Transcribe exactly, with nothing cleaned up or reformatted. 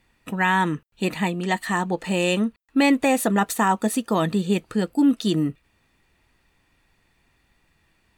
กรามเฮ็ดให้มีราคาบ่แพงแม่นแต่สำหรับชาวกสิกรที่เฮ็ดเพื่อกุ้มกิน